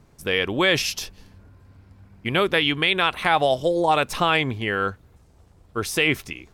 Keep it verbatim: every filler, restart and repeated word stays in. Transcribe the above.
as they had wished. You note that you may not have a whole lot of time here for safety.